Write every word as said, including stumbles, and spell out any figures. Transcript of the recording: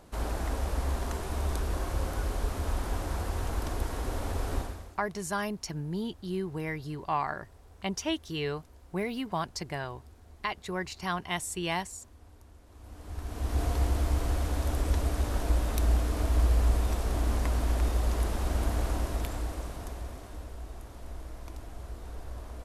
are designed to meet you where you are and take you where you want to go. At Georgetown S C S,